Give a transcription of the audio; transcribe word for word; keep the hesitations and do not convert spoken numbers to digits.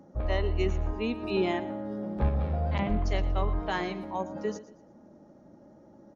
hotel is three p m and checkout time of this